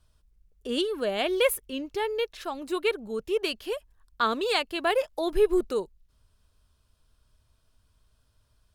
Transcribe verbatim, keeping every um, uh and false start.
এই wireless internet সংযোগের গতি দেখে আমি একেবারে অভিভূত!